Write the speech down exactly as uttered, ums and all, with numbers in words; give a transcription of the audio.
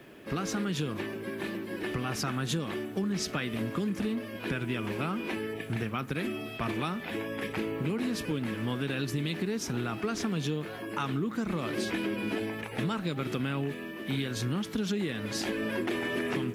Plaça Major. Plaça Major, un espai d'encontre per dialogar, debatre, parlar. Glòria Espuny modera els dimecres la Plaça Major amb Lucas Roig, Marga Bertomeu i els nostres oients. Com